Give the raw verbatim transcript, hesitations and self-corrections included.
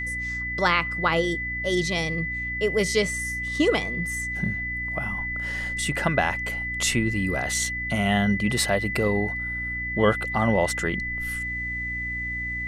Black, white, Asian. It was just humans. Hmm. Wow. So you come back to the U S and you decide to go work on Wall Street.